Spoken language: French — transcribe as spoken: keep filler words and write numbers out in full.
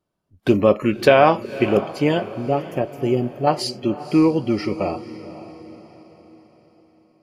Deux mois plus tard, il obtient la quatrième place du Tour du Jura.